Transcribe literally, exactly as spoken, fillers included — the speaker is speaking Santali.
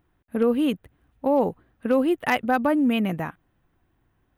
ᱨᱳᱦᱤᱛ ᱳ ᱨᱳᱦᱤᱛ ᱟᱡ ᱵᱟᱵᱟᱧ ᱢᱮᱱ ᱮᱫᱟ᱾